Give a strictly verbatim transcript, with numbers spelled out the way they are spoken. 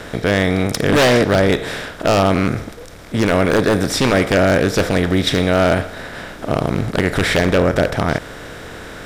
thing, right? Right. Um, you know, and it, it seemed like uh, it was definitely reaching a, um, like a crescendo at that time.